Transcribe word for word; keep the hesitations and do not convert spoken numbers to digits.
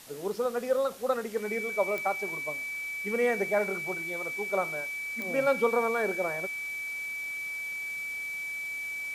அதுக்கு ஒரு சில நடிகர்லாம் கூட நடிக்கிற நடிகர்களுக்கு அவ்வளோ டார்ச்சர் கொடுப்பாங்க. இவனையே இந்த கேரக்டருக்கு போட்டிருக்கீங்க, இவனை தூக்கலாமே இப்படியெல்லாம் சொல்கிறவெல்லாம் இருக்கிறான். எனக்கு